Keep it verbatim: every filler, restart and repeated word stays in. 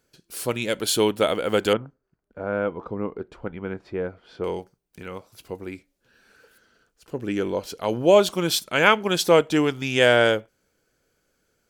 funny episode that I've ever done. Uh, we're coming up at twenty minutes here, so you know it's probably it's probably a lot. I was gonna, I am gonna start doing the uh,